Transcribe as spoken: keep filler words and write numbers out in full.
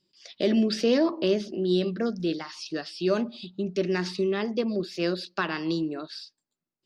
El museo es miembro de la Asociación Internacional de Museos para Niños.